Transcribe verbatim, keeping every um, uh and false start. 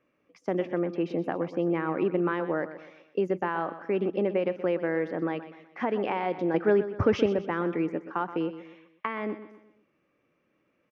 extended fermentations that we're seeing now, or even my work, is about creating innovative flavors and like cutting edge and like really pushing the boundaries of coffee. And